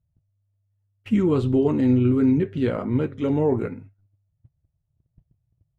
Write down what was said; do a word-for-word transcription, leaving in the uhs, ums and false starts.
Pugh was born in Llwynnipa, mid Glamorgan.